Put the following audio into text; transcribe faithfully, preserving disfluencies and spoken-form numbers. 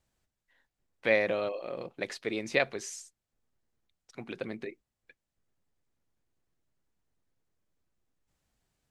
pero la experiencia, pues, es completamente.